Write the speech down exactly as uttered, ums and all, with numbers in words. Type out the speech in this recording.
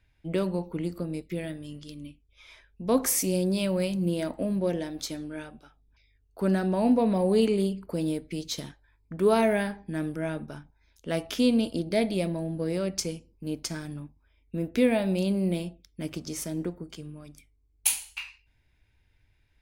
dogo kuliko mipira mingine. Boksi yenyewe ni ya umbo la mchemraba. Kuna maumbo mawili kwenye picha, duara na mraba, lakini idadi ya maumbo yote ni tano, mipira minne na kijisanduku kimoja.